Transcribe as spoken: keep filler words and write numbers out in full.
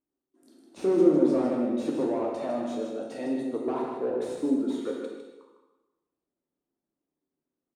Children residing in Chippewa Township attend the Black Hawk School District.